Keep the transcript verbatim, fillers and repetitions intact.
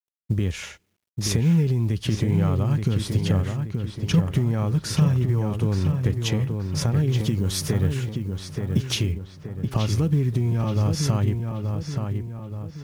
bir. Senin elindeki dünyalığa göz diker. Çok dünyalık sahibi olduğun müddetçe sana ilgi gösterir. iki. Fazla bir dünyalığa sahip